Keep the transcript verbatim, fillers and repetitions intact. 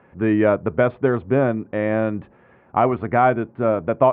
the uh, the best there's been. And I was the guy that uh, that thought